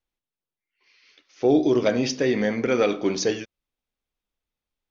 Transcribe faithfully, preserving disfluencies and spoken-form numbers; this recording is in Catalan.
Fou organista i membre del Consell de Guerra.